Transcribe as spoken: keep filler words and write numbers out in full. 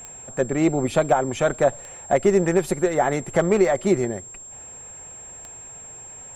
التدريب وبيشجع المشاركه، اكيد انت نفسك يعني تكملي اكيد هناك.